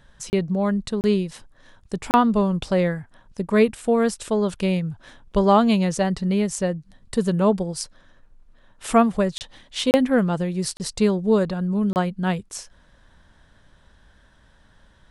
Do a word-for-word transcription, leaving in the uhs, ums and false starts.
he had mourned to leave, the trombone player, the great forest full of game, belonging, as Antonia said, to the nobles, from which she and her mother used to steal wood on moonlight nights.